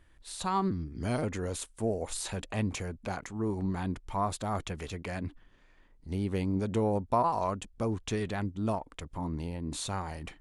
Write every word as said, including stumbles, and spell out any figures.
Some murderous force had entered that room and passed out of it again, leaving the door barred, bolted, and locked upon the inside.